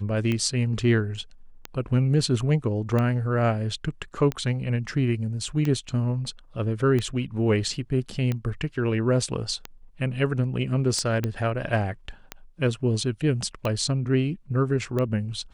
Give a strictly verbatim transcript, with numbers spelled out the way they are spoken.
by these same tears. But when Missus Winkle, drying her eyes, took to coaxing and entreating in the sweetest tones of a very sweet voice, he became particularly restless, and evidently undecided how to act, as was evinced by sundry nervous rubbings